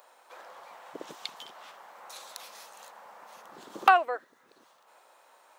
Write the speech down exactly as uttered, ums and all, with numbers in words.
Over.